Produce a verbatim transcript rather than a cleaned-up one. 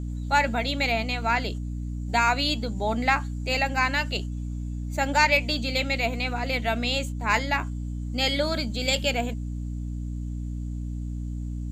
परभणी में रहने वाले दावीद बोंडला, तेलंगाना के संगारेड्डी जिले में रहने वाले रमेश धाल्ला, नेल्लूर जिले के रह